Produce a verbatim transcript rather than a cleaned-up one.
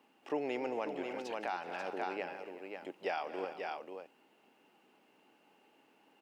พรุ่งนี้มันวันหยุดราชการนะรู้หรือยังหยุดยาวด้วยยาวด้วย